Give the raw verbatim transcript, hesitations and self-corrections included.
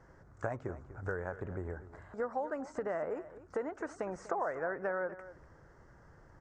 Thank you. I'm very happy to be here. Your holdings today, it's an interesting story. They're, they're